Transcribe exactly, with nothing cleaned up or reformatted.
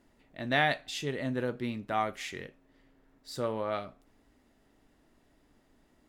And that shit ended up being dog shit. So, uh,